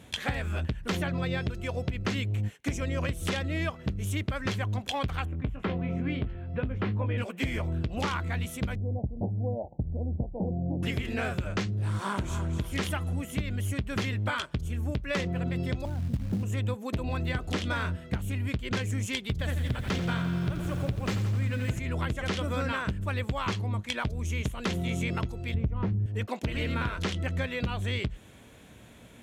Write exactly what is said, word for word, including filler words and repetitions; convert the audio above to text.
Crève, le seul moyen de dire au public que je n'aurai cyanure. Ici peuvent les faire comprendre à ceux qui se sont réjouis de me jeter comme une ordure. Moi, qui a laissé ma gueule à ce voir sur les châteaux de Villeneuve. La rage. Monsieur Sarkozy, monsieur de Villepin, s'il vous plaît, permettez-moi de vous demander un coup de main. Car c'est lui qui m'a jugé détester les maghrébins. Même ceux qu'on construit le mesure, le rageur de venin. Fallait voir comment qu'il a rougi, sans exiger, m'a coupé les jambes, y compris les mains. Pire que les nazis.